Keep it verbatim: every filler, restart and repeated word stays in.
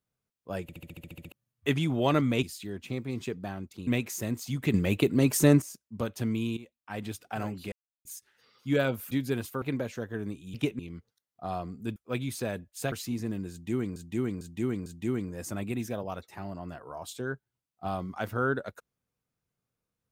Like, if you want to make your championship bound team make sense, you can make it make sense. But to me, I just I don't get it. You have dudes in his freaking best record in the E get team. Um, the like you said, second season and is doings, doings, doings, doing this, and I get he's got a lot of talent on that roster. Um, I've heard a